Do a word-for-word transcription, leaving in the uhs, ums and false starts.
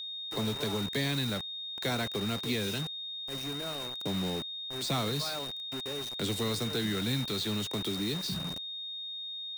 Cuando te golpean en la cara con una piedra, como sabes, eso fue bastante violento hace unos cuantos días.